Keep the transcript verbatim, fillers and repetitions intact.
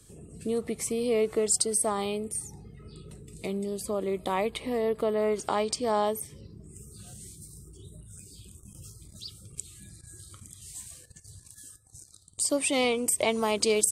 new pixie haircuts designs, and new solid tight hair colors ideas. So friends and my dear